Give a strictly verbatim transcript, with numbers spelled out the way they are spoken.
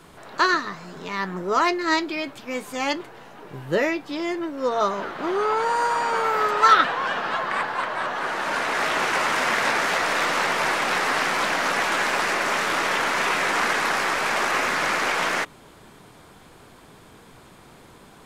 I am one hundred percent virgin wool.